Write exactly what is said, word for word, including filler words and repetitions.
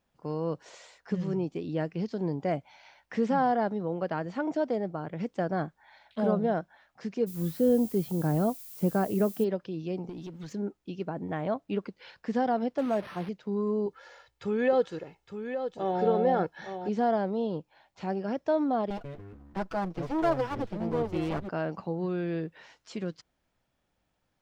그 그분이 음. 이제 이야기해 줬는데 그 음. 사람이 뭔가 나한테 상처되는 말을 했잖아. 어. 그러면 "그게 무슨 뜻인가요? 제가 이렇게 이렇게 이해했는데 이게 무슨 이게 맞나요?" 이렇게 그 사람이 했던 말을 다시 도 돌려주래. 돌려줘. 어. 그러면 어. 이 사람이 자기가 했던 말이 약간 이제 생각을 하게 되는 거지. 약간 거울 치료